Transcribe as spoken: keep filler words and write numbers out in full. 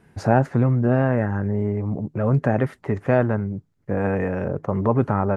ساعات في اليوم ده يعني م- لو انت عرفت فعلا آه، تنضبط على